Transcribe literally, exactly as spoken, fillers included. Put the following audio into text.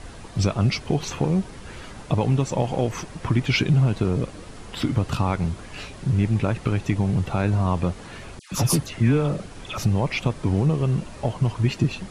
sehr anspruchsvoll. Aber um das auch auf politische Inhalte zu übertragen, neben Gleichberechtigung und Teilhabe, was ist hier als Nordstadt-Bewohnerin auch noch wichtig?